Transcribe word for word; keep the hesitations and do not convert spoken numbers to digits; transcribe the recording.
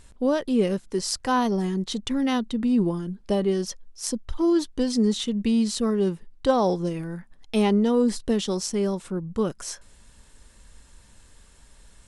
What if the Skyland should turn out to be one? That is, suppose business should be sort of dull there, and no special sale for books.